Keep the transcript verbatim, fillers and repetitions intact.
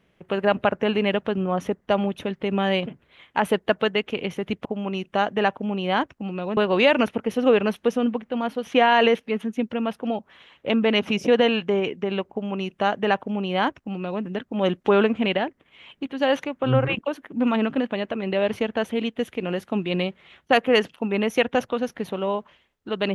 pues gran parte del dinero pues no acepta mucho el tema de, acepta pues de que este tipo de comunidad, de la comunidad, como me hago de gobiernos, porque esos gobiernos pues son un poquito más sociales, piensan siempre más como en beneficio del, de, de lo comunita, de la comunidad, como me hago entender, como del pueblo en general. Y tú sabes que pues los Ujú. ricos, me imagino que en España también debe haber ciertas élites que no les conviene, o sea, que les conviene ciertas cosas que solo los benefician